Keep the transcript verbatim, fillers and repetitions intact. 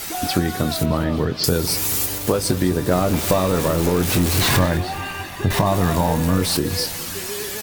three comes to mind, where it says, "Blessed be the God and Father of our Lord Jesus Christ, the Father of all mercies,